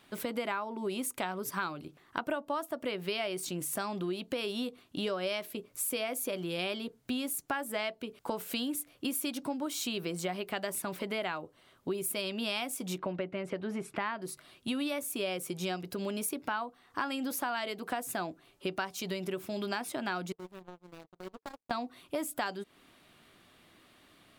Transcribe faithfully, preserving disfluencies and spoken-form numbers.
do federal Luiz Carlos Rauli. A proposta prevê a extinção do I P I, I O F, C S L L, PIS, PASEP, COFINS e C I D Combustíveis de arrecadação federal, o I C M S de competência dos estados e o I S S de âmbito municipal, além do salário educação, repartido entre o Fundo Nacional de Desenvolvimento da Educação, estados